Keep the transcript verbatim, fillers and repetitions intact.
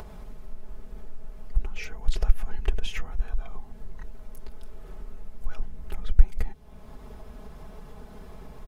I'm not sure what's left for him to destroy there, though. Well, that was pink.